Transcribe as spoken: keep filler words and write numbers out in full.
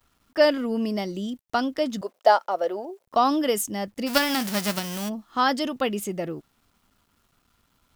Locker ರೂಮಿನಲ್ಲಿ ಪಂಕಜ್ ಗುಪ್ತಾ ಅವರು ಕಾಂಗ್ರೆಸ್‌ನ ತ್ರಿವರ್ಣ ಧ್ವಜವನ್ನು ಹಾಜರುಪಡಿಸಿದರು.